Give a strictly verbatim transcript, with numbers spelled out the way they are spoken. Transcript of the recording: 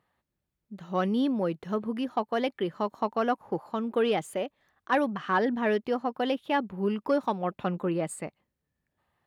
ধনী মধ্যভোগীসকলে কৃষকসকলক শোষণ কৰি আছে আৰু ভাল ভাৰতীয়সকলে সেয়া ভুলকৈ সমৰ্থন কৰি আছে।